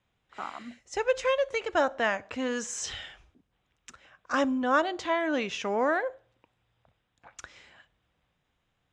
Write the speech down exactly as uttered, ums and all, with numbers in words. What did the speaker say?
Um, so I've been trying to think about that because I'm not entirely sure.